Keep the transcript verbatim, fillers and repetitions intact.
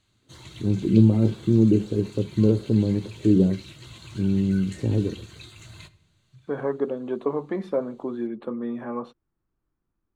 No máximo deixar isso pra primeira semana que chegar em Serra Grande. Serra Grande, eu tava pensando, inclusive, também em relação